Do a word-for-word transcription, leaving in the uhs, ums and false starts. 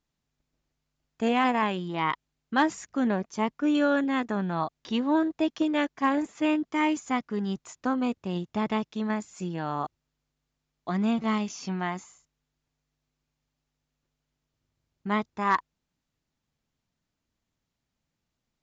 手洗いやマスクの着用などの基本的な感染対策に努めていただきますようお願いします。また、